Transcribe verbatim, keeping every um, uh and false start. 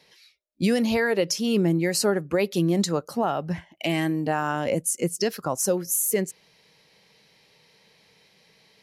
you inherit a team and you're sort of breaking into a club, and uh, it's it's difficult. So since